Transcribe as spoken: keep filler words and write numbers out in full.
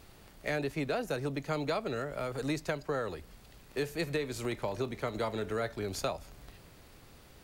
And if he does that, he'll become governor, uh, at least temporarily. If, if Davis is recalled, he'll become governor directly himself.